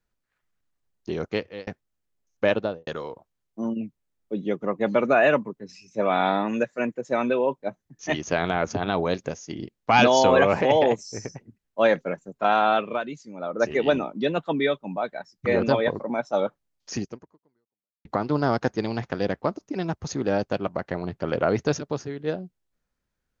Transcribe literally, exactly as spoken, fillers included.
Digo que es verdadero. Mm, pues yo creo que es verdadero, porque si se van de frente, se van de boca. Sí, se dan la, se dan la vuelta, sí. No, era Falso. false. Oye, pero esto está rarísimo. La verdad es que, Sí, bueno, yo no convivo con vacas, así que yo no había tampoco. forma de saber. Sí, tampoco. Cuando una vaca tiene una escalera, ¿cuánto tienen las posibilidades de estar las vacas en una escalera? ¿Ha visto esa posibilidad?